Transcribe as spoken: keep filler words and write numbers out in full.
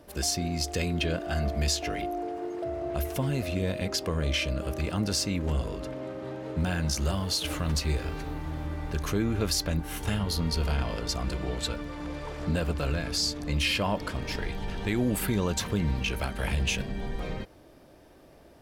the sea's danger and mystery. A five-year exploration of the undersea world, man's last frontier. The crew have spent thousands of hours underwater. Nevertheless, in shark country, they all feel a twinge of apprehension.